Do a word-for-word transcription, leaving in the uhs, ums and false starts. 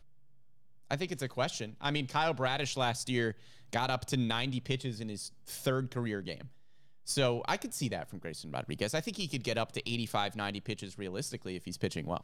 I think it's a question. I mean, Kyle Bradish last year got up to ninety pitches in his third career game. So I could see that from Grayson Rodriguez. I think he could get up to eighty-five, ninety pitches realistically if he's pitching well.